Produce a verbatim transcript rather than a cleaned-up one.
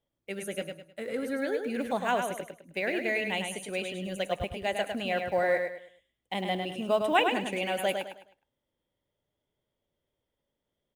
It was like a, it was a really beautiful house, like a very, very nice situation. He was like, I'll pick you guys up from the airport and then we can go up to wine country. And I was like,